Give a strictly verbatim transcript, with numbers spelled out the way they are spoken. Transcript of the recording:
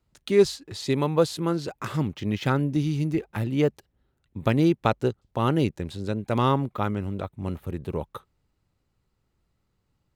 کِس سیمبِس منٛز اہم چھ نشاندہی ہٕنٛدِ اہلیت بنییہِ پتہٕ پانے تٔمۍ سٕنٛزن تمام کامٮ۪ن ہُنٛد اکھ منفرد رۄخ۔